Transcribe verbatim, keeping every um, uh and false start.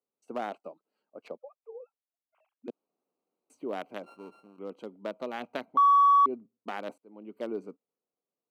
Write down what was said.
Ezt vártam a csapattól. De Stuart Hesbrookról csak betalálták, bár ezt mondjuk előzött